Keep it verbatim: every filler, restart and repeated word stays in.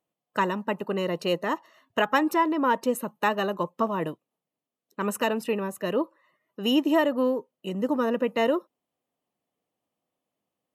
కలం పట్టుకునే రచయిత, ప్రపంచాన్ని మార్చే సత్తాగల గొప్పవాడు. నమస్కారం శ్రీనివాస్ గారు. వీధి అరుగు ఎందుకు మొదలుపెట్టారు?